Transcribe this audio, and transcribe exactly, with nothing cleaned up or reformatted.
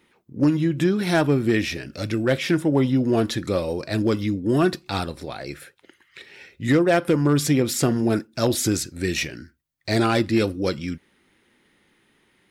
When you do have a vision, a direction for where you want to go and what you want out of life, you're at the mercy of someone else's vision, an idea of what you